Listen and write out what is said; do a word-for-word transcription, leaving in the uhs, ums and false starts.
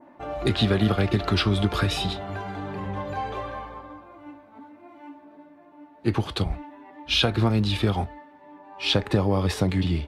et qui va livrer quelque chose de précis. Et pourtant, chaque vin est différent, chaque terroir est singulier.